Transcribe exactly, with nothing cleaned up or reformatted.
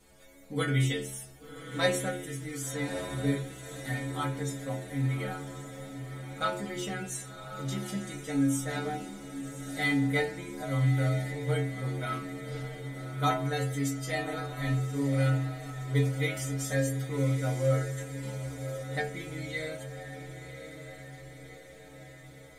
Good wishes. Myself Jasdeep Singh with an artist from India. Congratulations, Egyptian Tech Channel seven and Gallery Around the World program. God bless this channel and program with great success throughout the world. Happy New Year.